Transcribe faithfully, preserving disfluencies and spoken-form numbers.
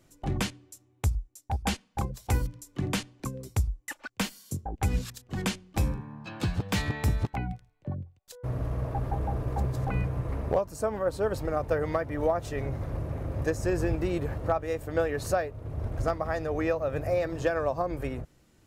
Well, to some of our servicemen out there who might be watching, this is indeed probably a familiar sight, because I'm behind the wheel of an A M General Humvee.